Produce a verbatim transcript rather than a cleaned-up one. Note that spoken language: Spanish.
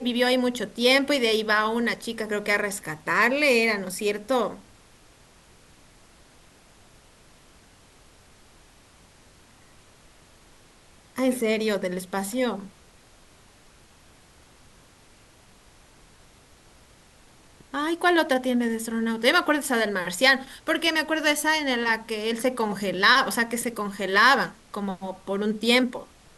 vivió ahí mucho tiempo y de ahí va una chica, creo que a rescatarle, era, ¿no es cierto? Ah, en serio, del espacio. Ay, ¿cuál otra tiene de astronauta? Yo me acuerdo de esa del marciano, porque me acuerdo de esa en la que él se congelaba, o sea, que se congelaba como por un tiempo.